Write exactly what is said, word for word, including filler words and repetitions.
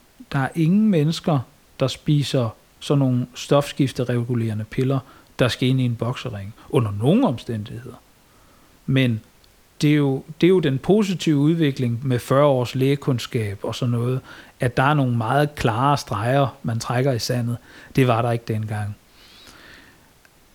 der er ingen mennesker, der spiser sådan nogle stofskifteregulerende piller, der skal ind i en boksering, under nogen omstændigheder. Men det er jo, det er jo den positive udvikling med fyrre års lægekundskab og sådan noget, at der er nogle meget klare streger, man trækker i sandet. Det var der ikke dengang.